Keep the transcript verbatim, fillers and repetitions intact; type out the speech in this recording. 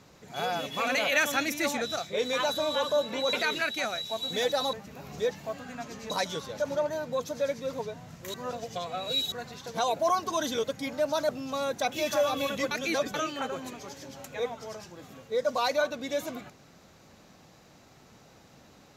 মানে এরা স্বামী স্ত্রী ছিল তো? এই মেয়েটার সঙ্গে গত দু বছর। এটা আপনার কে হয়? মেয়েটা আমার ডেট কতদিন আগে বিয়ে ভাই হয়েছে? এটা মোটামুটি বছর দেড়েক দুই হবে। ওই পুরো চেষ্টা হ্যাঁ অপহরণ তো করেছিল তো, কিডন্যাপ মানে চাপিয়েছে। আমি অপহরণ মনে করছি। কেন অপহরণ করেছিল? এটা বাইরে হয়তো বিদেশে